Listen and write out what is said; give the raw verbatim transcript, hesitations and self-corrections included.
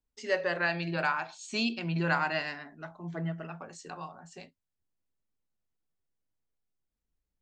utile per migliorarsi e migliorare la compagnia per la quale si lavora, sì.